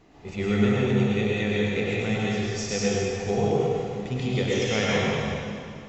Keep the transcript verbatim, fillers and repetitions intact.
If you remember when you get there, the F major is a seven chord, pinky goes straight on.